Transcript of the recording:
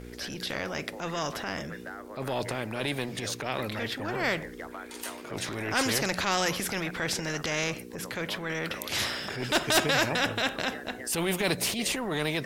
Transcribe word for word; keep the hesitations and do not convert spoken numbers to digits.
teacher, like, of all time. Of all time, not even just Scotland. Coach like Woodard. Coach Woodard. I'm just going to call it. He's going to be person of the day, this Coach Woodard. Could, could happen. So we've got a teacher. We're going to get